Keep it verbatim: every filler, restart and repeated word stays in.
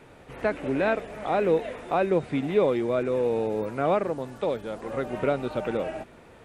Espectacular a lo, a lo Filioy o a lo Navarro Montoya recuperando esa pelota.